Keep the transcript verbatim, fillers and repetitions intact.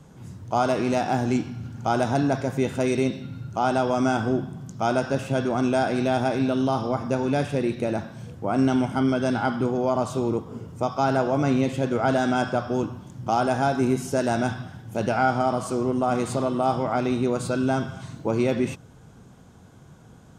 قال إلى أهلي. قال هل لك في خير؟ قال وما هو؟ قال تشهد أن لا إله إلا الله وحده لا شريك له وأن محمدًا عبده ورسوله. فقال ومن يشهد على ما تقول؟ قال هذه السلمة. فدعاها رسول الله صلى الله عليه وسلم وهي بش